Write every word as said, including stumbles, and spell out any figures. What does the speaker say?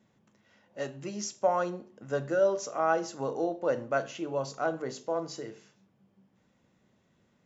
At this point, the girl's eyes were open, but she was unresponsive.